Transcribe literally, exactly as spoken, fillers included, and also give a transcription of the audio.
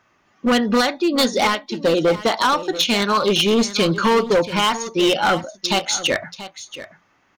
When blending is activated, the alpha channel is used to encode the opacity of texture.